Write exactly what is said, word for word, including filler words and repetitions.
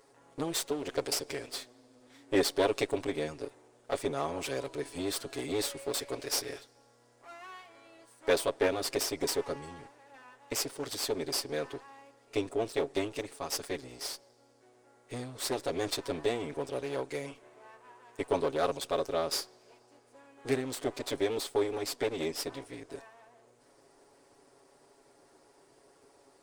Não estou de cabeça quente. E espero que compreenda. Afinal, já era previsto que isso fosse acontecer. Peço apenas que siga seu caminho. E se for de seu merecimento, que encontre alguém que lhe faça feliz. Eu certamente também encontrarei alguém. E quando olharmos para trás, veremos que o que tivemos foi uma experiência de vida.